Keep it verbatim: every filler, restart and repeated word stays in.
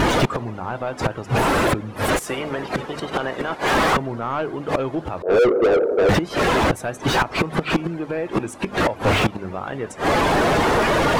die Kommunalwahl zweitausendfünfzehn, wenn ich mich richtig daran erinnere, Kommunal- und Europawahl. Das heißt, ich habe schon verschieden gewählt und es gibt auch verschiedene Wahlen. Jetzt